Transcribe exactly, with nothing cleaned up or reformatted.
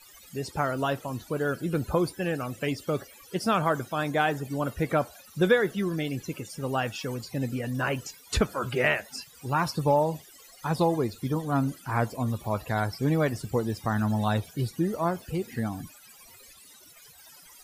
This Pirate Life on Twitter. We've been posting it on Facebook. It's not hard to find, guys. If you want to pick up the very few remaining tickets to the live show, it's going to be a night to forget. Last of all, as always, we don't run ads on the podcast. The only way to support This Paranormal Life is through our Patreon.